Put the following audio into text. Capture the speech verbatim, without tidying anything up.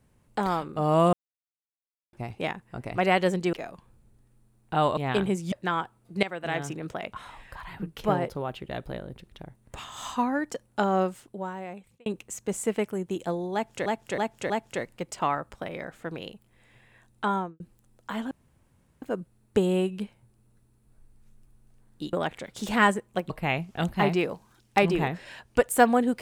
Um. Oh. Okay. Yeah. Okay. My dad doesn't do go. Oh yeah. In his not never that yeah. I've seen him play. Oh God, I would kill but to watch your dad play electric guitar. Part of why I think specifically the electric electric electric electric guitar player for me, um, I love a big electric. He has like okay okay I do I do, okay. But someone who